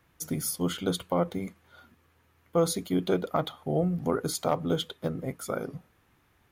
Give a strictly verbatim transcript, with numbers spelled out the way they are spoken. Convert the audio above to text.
The Socialist Party, persecuted at home, were established in exile.